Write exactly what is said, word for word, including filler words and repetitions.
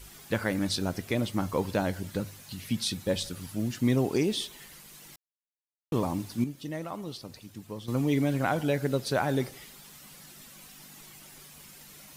Daar ga je mensen laten kennismaken, overtuigen dat die fiets het beste vervoersmiddel is. In Nederland moet je een hele andere strategie toepassen. Dan moet je mensen gaan uitleggen dat ze eigenlijk